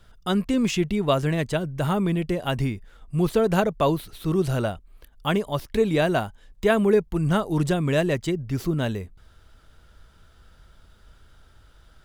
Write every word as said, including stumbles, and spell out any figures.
अंतिम शिटी वाजण्याच्या दहा मिनिटे आधी मुसळधार पाऊस सुरू झाला आणि ऑस्ट्रेलियाला त्यामुळे पुन्हा ऊर्जा मिळाल्याचे दिसून आले.